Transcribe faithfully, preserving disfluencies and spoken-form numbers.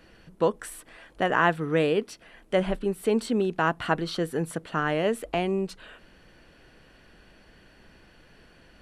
books that I've read that have been sent to me by publishers and suppliers, and